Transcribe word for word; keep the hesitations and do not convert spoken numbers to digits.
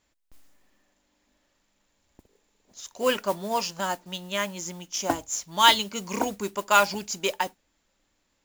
сколько можно от меня не замечать маленькой группой покажу тебе